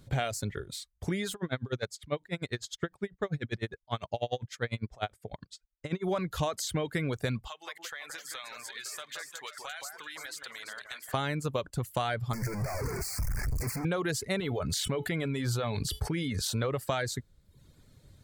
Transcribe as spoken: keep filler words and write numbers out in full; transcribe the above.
Passengers, please remember that smoking is strictly prohibited on all train platforms. Anyone caught smoking within public transit zones is subject to a Class three misdemeanor and fines of up to five hundred dollars. If you notice anyone smoking in these zones, please notify security.